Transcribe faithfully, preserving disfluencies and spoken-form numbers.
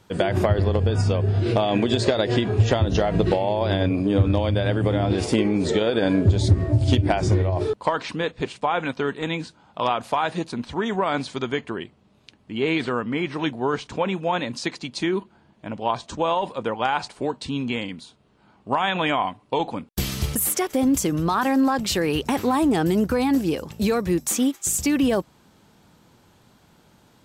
It backfires a little bit, so um, we just got to keep trying to drive the ball and, you know, knowing that everybody on this team is good and just keep passing it off. Clark Schmidt pitched five and a third innings, allowed five hits and three runs for the victory. The A's are a Major League worst twenty-one and sixty-two and have lost twelve of their last fourteen games. Ryan Leong, Oakland. Step into modern luxury at Langham in Grandview. Your boutique studio